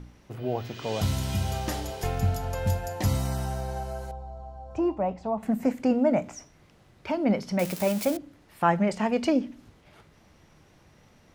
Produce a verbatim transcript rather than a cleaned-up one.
with watercolour. Tea breaks are often fifteen minutes. ten minutes to make a painting, five minutes to have your tea.